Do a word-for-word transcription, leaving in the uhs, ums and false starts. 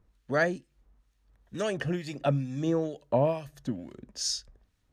right? Not including a meal afterwards.